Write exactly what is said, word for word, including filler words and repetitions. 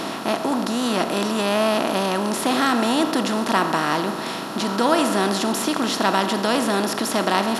É, o guia ele é, é um encerramento de um trabalho de dois anos, de um ciclo de trabalho de dois anos que o Sebrae vem